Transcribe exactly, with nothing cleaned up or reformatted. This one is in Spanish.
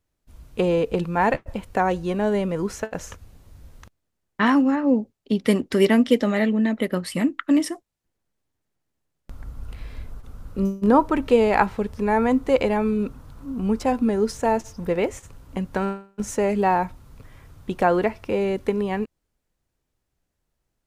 eh, el mar estaba lleno de medusas. Ah, wow. ¿Y ten- tuvieron que tomar alguna precaución con eso? No porque afortunadamente eran muchas medusas bebés, entonces las picaduras que tenían